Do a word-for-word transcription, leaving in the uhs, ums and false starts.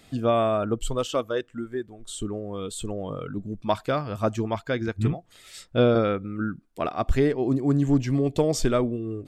il va, l'option d'achat va être levée donc selon, euh, selon euh, le groupe Marca, Radio Marca exactement. Mmh. Euh, voilà. Après, au, au niveau du montant, c'est là où on,